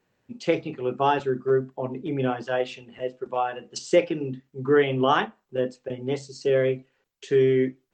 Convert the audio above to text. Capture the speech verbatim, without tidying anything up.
Technical Advisory Group on Immunisation has provided the second green light that's been necessary to